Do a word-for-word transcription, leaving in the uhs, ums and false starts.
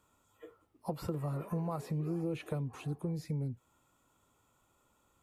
Observar um máximo de dois campos de conhecimento